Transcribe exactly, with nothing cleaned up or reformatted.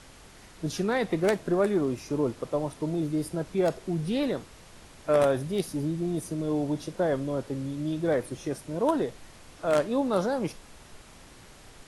начинает играть превалирующую роль, потому что мы здесь на пи от у делим, э, здесь из единицы мы его вычитаем, но это не, не играет существенной роли, э, и умножаем еще